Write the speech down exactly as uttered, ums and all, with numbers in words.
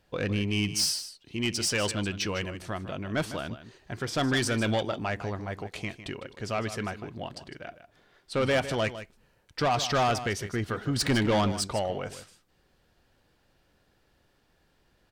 and he needs he needs a salesman to join him from Dunder Mifflin, and for some reason they won't let Michael, or Michael can't do it, because obviously Michael would want to do that. So they have to like draw straws basically for who's going to go on this call with